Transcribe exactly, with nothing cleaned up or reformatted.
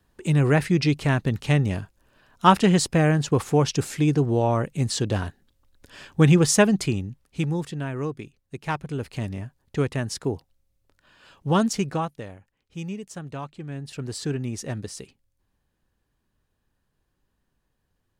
in a refugee camp in Kenya after his parents were forced to flee the war in Sudan. When he was seventeen, he moved to Nairobi, the capital of Kenya, to attend school. Once he got there, he needed some documents from the Sudanese embassy.